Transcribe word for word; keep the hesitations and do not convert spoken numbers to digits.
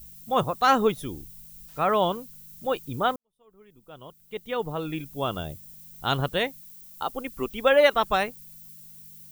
মই হতাশ হৈছোঁ কাৰণ মই ইমান বছৰ ধৰি দোকানত কেতিয়াও ভাল ডিল পোৱা নাই, আনহাতে আপুনি প্ৰতিবাৰেই এটা পায়।